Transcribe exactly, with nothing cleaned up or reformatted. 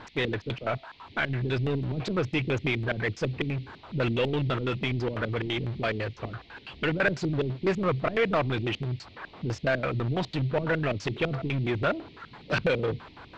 scale, et cetera. And there is no much of a secrecy in that, accepting the loans and other things, whatever the employee has thought. But whereas in the case of a private organizations, this, uh, the most important or secure thing is the uh,